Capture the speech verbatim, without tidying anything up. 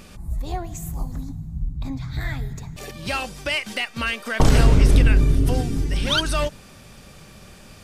Very slowly and hide. Y'all bet that Minecraft hell is gonna fool the hills over.